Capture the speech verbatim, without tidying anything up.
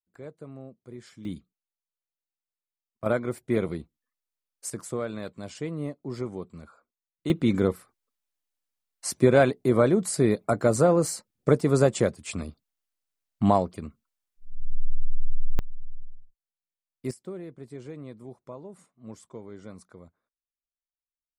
К этому пришли. Параграф первый. Сексуальные отношения у животных. Эпиграф. Спираль эволюции оказалась противозачаточной. Малкин. История притяжения двух полов, мужского и женского,